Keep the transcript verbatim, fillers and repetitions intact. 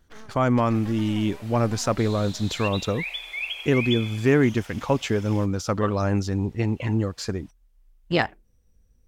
if I'm on the one of the subway lines in Toronto, it'll be a very different culture than one of the subway lines in, in, in New York City. Yeah.